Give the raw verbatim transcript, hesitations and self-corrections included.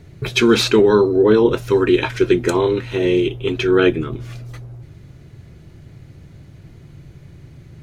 To restore royal authority after the Gong He interregnum.